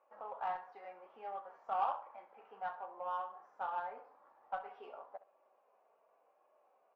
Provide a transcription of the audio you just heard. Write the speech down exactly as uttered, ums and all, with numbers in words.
As doing the heel of a sock and picking up along the side of the heel.